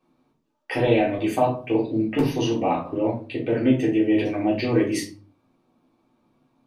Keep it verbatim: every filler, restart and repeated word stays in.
Creano di fatto un tuffo subacqueo che permette di avere una maggiore disponibilità